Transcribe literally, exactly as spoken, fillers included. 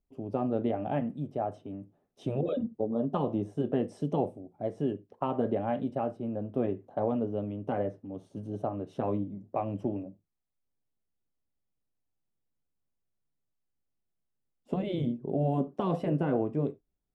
主张的两岸一家亲，请问我们到底是被吃豆腐，还是他的两岸一家亲能对台湾的人民带来什么实质上的效益与帮助呢？所以我到现在我就